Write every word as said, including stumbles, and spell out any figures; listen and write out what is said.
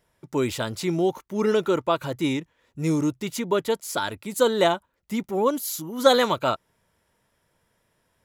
पयशांची मोख पूर्ण करपाखातीर निवृत्तीची बचत सारकी चल्ल्या ती पळोवन सू जालें म्हाका.